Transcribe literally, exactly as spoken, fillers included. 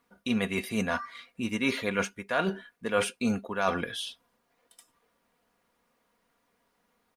y Medicina y dirige el Hospital de los Incurables.